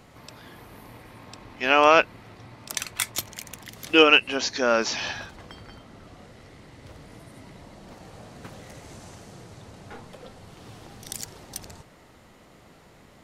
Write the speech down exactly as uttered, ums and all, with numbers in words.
You know what? Doing it just cause.